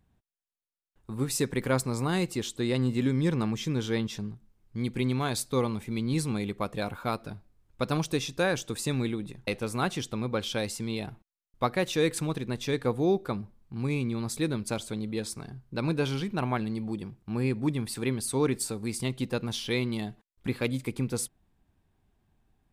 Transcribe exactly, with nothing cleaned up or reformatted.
Вы все прекрасно знаете, что я не делю мир на мужчин и женщин, не принимая сторону феминизма или патриархата. Потому что я считаю, что все мы люди. Это значит, что мы большая семья. Пока человек смотрит на человека волком, мы не унаследуем Царство Небесное. Да мы даже жить нормально не будем. Мы будем все время ссориться, выяснять какие-то отношения, приходить к каким-то